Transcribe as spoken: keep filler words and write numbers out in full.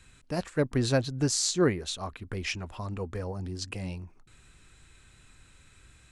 That represented the serious occupation of Hondo Bill and his gang.